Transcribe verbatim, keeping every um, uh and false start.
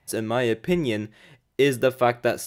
in my opinion, is the fact that